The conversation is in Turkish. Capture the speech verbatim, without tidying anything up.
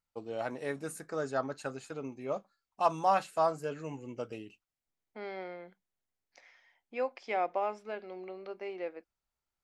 oluyor. Hani evde sıkılacağıma çalışırım diyor. Ama maaş falan zerre umrunda değil. Hmm. Yok ya, bazılarının umrunda değil, evet.